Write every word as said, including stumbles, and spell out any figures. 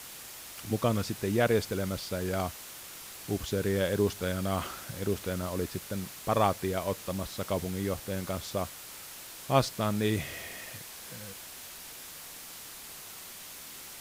mukana sitten järjestelemässä, ja upseerien edustajana, edustajana olit sitten paraatia ottamassa kaupunginjohtajan kanssa vastaan, niin